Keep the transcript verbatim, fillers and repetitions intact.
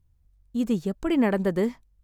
இது எப்படி நடந்தது